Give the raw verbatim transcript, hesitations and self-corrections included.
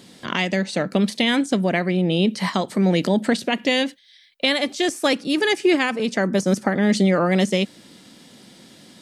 either circumstance of whatever you need to help from a legal perspective. And it's just like, even if you have H R business partners in your organization,